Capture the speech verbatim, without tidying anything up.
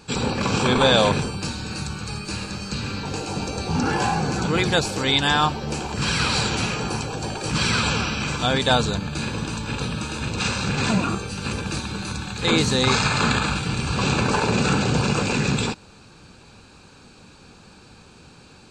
Too well. I believe he does three now. No, he doesn't. Easy.